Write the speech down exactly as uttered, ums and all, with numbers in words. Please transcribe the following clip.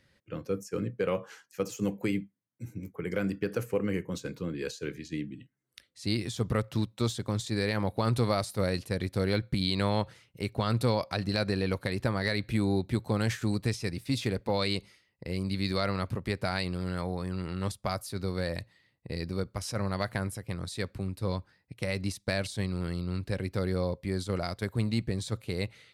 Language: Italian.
prenotazioni, però di fatto sono quei, quelle grandi piattaforme che consentono di essere visibili. Sì, soprattutto se consideriamo quanto vasto è il territorio alpino e quanto, al di là delle località magari più, più conosciute, sia difficile poi eh, individuare una proprietà in, un, o in uno spazio dove, eh, dove passare una vacanza che non sia appunto, che è disperso in un, in un territorio più isolato. E quindi penso che